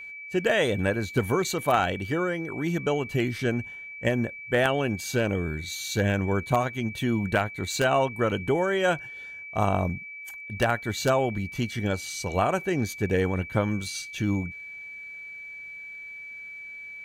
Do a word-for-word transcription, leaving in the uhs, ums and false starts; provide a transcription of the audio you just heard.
today, and that is Diversified Hearing Rehabilitation and Balance Centers. And we're talking to Doctor Sal Gradadoria. Um, Doctor Sal will be teaching us a lot of things today when it comes to